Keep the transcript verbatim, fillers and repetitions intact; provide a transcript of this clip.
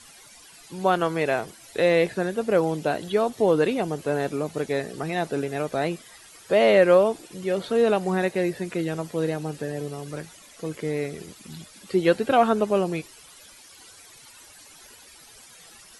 Bueno, mira, eh, excelente pregunta. Yo podría mantenerlo, porque imagínate, el dinero está ahí. Pero yo soy de las mujeres que dicen que yo no podría mantener un hombre. Porque si yo estoy trabajando por lo mío,